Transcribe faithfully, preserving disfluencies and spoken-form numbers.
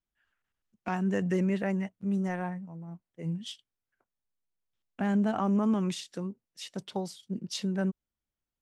Ben de demir hani mineral olan demir. Ben de anlamamıştım işte toz içinde